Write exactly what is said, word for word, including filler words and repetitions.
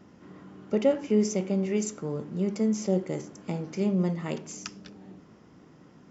Bedok View Secondary School Newton Circus and Gillman Heights